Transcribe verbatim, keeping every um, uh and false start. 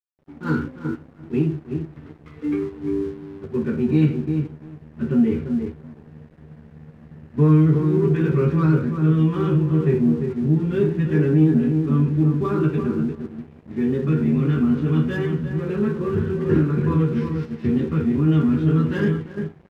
Ah, ah, oui, oui. Aku kepikir, attendez, attendez. Bonjour, belle Françoise, comment vous portez-vous? Vous me faites la mine, comme pourquoi la faites-vous? Je n'ai pas vu mon amant ce matin, voilà ma cause, voilà ma cause. Je n'ai pas vu mon amant ce matin.